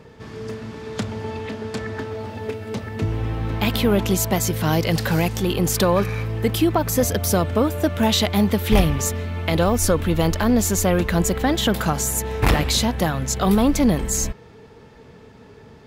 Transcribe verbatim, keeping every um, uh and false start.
Accurately specified and correctly installed, the Q-boxes absorb both the pressure and the flames, and also prevent unnecessary consequential costs, like shutdowns or maintenance.